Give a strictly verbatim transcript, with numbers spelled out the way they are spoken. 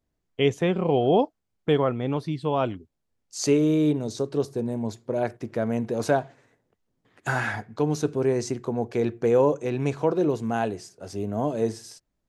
Ese robó, pero al menos hizo algo. Sí, nosotros tenemos prácticamente, o sea, ah, ¿cómo se podría decir? Como que el peor, el mejor de los males, así, ¿no? Es